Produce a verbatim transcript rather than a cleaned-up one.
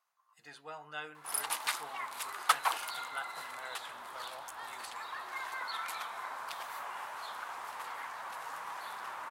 It is well known for its performance of French and Latin American Baroque music.